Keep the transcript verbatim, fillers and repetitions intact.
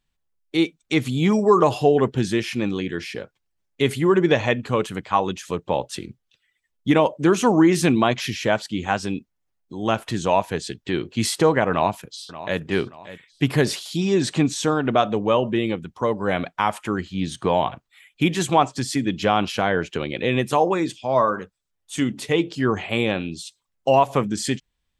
if you were to hold a position in leadership, if you were to be the head coach of a college football team, you know, there's a reason Mike Krzyzewski hasn't left his office at Duke. He's still got an office, an office at Duke office. because he is concerned about the well-being of the program after he's gone. He just wants to see the Jon Scheyers doing it. And it's always hard to take your hands off of the situation